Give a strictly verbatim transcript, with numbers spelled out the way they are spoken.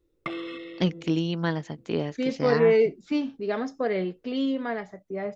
El clima, las actividades que Sí, se por hacen. el, sí, digamos por el clima, las actividades